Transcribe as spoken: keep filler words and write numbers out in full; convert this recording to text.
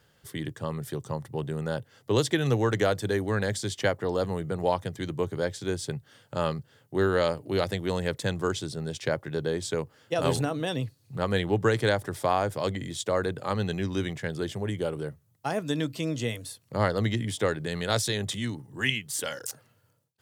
for you to come and feel comfortable doing that. But let's get into the Word of God today. We're in Exodus chapter eleven. We've been walking through the book of Exodus, and um, we're uh, we I think we only have ten verses in this chapter today. So yeah, there's uh, not many. Not many. We'll break it after five. I'll get you started. I'm in the New Living Translation. What do you got over there? I have the New King James. All right, let me get you started, Damien. I say unto you, read, sir.